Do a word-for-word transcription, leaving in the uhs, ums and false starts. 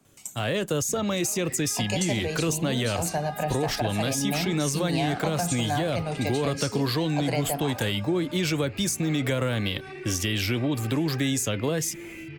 А это самое сердце Сибири, Красноярск. В прошлом носивший название Красный Яр, город, окруженный густой тайгой и живописными горами. Здесь живут в дружбе и согласии